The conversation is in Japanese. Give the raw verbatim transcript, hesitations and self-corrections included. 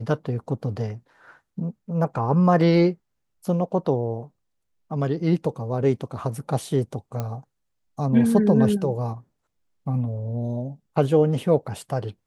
だということで、んなんかあんまりそのことを、あまりいいとか悪いとか恥ずかしいとか、あうの、外のんうん。人が、あの過剰に評価したり